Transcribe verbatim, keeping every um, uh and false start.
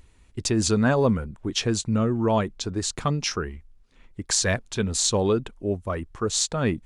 It is an element which has no right to this country, except in a solid or vaporous state.